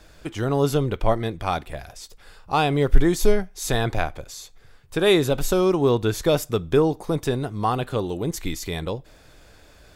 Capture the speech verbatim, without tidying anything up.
Journalism Department Podcast. I am your producer, Sam Pappas. Today's episode will discuss the Bill Clinton-Monica Lewinsky scandal,